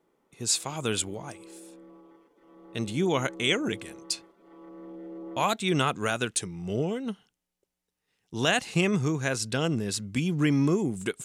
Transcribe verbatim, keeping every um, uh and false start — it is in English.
his father's wife, and you are arrogant. Ought you not rather to mourn? Let him who has done this be removed